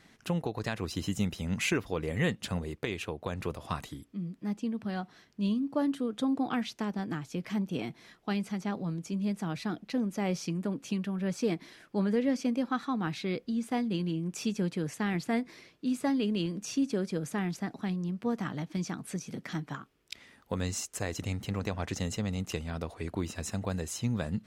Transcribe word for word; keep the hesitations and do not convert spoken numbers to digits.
中国国家主席习近平是否连任成为备受关注的话题。嗯，那听众朋友，您关注中共二十大的哪些看点？欢迎参加我们今天早上正在行动听众热线，我们的热线电话号码是一三零零七九九三二三一三零零七九九三二三，欢迎您拨打来分享自己的看法。我们在接听听众电话之前，先为您简要的回顾一下相关的新闻。